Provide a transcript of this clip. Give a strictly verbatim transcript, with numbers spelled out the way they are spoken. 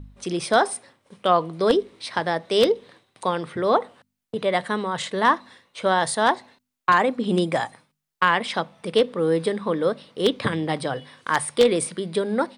Chilli sauce, টক দই, সাদা তেল, কর্নফ্লোর, কেটে রাখা মশলা, সয়া সস আর ভিনিগার। আর সব থেকে প্রয়োজন হলো এই ঠান্ডা জল। আজকের রেসিপির জন্য